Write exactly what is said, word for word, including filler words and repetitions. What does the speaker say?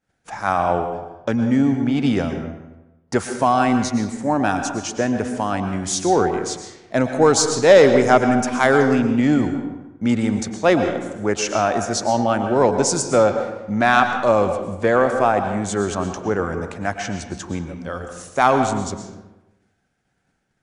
how a new medium defines new formats, which then define new stories. And of course, today we have an entirely new medium to play with, which uh, is this online world. This is the map of verified users on Twitter and the connections between them. There are thousands of